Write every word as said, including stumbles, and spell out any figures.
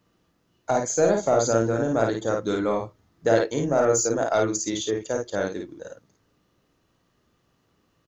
اکثر فرزندان ملک عبدالله در این مراسم عروسی شرکت کرده بودند.